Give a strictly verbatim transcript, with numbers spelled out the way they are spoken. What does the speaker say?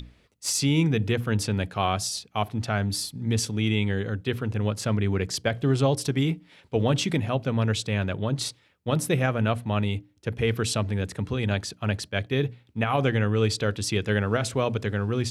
seeing the difference in the costs, oftentimes misleading or, or different than what somebody would expect the results to be. But once you can help them understand that once once they have enough money to pay for something that's completely unex- unexpected, now they're going to really start to see it. They're going to rest well, but they're going to really